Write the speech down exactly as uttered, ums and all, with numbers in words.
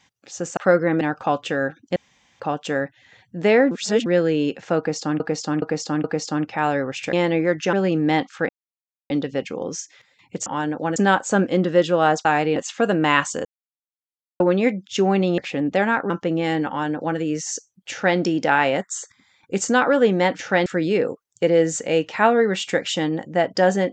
society program in our culture, in culture, they're really focused on focused on focused on focused on calorie restriction, and you're generally meant for individuals. It's on one. It's not some individualized society. It's for the masses. So when you're joining action, they're not jumping in on one of these trendy diets. It's not really meant trend for you. It is a calorie restriction that doesn't